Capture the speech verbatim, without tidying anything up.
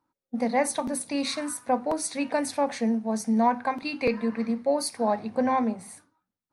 The rest of the station's proposed reconstruction was not completed due to the post-war economies.